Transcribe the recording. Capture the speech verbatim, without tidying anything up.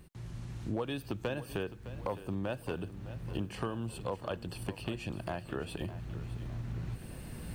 What is the benefit of the method in terms of identification accuracy?